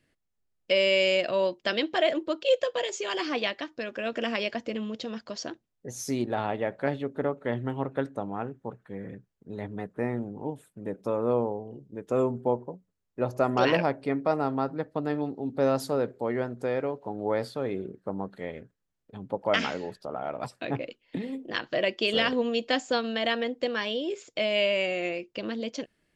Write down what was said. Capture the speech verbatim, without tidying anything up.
Eh, o también pare- un poquito parecido a las hallacas, pero creo que las hallacas tienen mucho más cosas. Sí, las hallacas yo creo que es mejor que el tamal porque les meten, uf, de todo, de todo un poco. Los tamales Claro. aquí en Panamá les ponen un, un pedazo de pollo entero con hueso y como que es un poco de mal gusto, la verdad. Ok. Nah, pero aquí Sí. las humitas son meramente maíz. Eh, ¿qué más le echan?